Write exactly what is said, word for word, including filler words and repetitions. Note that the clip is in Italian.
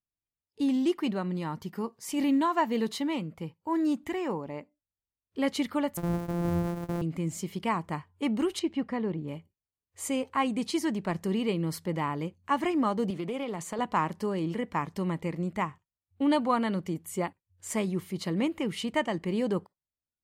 Il liquido amniotico si rinnova velocemente, ogni tre ore. La circolazione è intensificata e bruci più calorie. Se hai deciso di partorire in ospedale, avrai modo di vedere la sala parto e il reparto maternità. Una buona notizia: sei ufficialmente uscita dal periodo